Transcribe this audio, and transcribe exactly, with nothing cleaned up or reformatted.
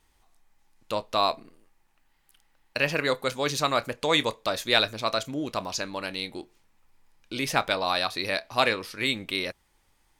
tota, reservijoukkueessa voisi sanoa, että me toivottaisiin vielä, että me saataisiin muutama semmoinen niin kuin lisäpelaaja siihen harjoitusrinkiin.